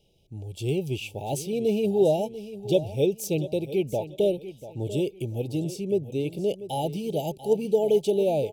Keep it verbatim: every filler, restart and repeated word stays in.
मुझे विश्वास ही नहीं हुआ जब हेल्थ सेंटर के डॉक्टर मुझे इमरजेंसी में देखने आधी रात को भी दौड़े चले आए।